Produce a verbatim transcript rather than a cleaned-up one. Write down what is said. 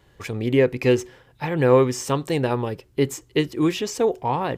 social media because I don't know, it was something that I'm like, it's it, it was just so odd.